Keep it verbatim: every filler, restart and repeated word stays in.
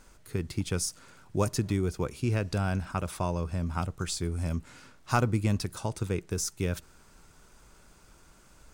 could teach us what to do with what he had done, how to follow him, how to pursue him, how to begin to cultivate this gift.